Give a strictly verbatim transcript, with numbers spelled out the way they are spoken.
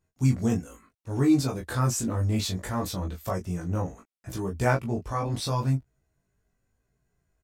we win them. Marines are the constant our nation counts on to fight the unknown, and through adaptable problem solving,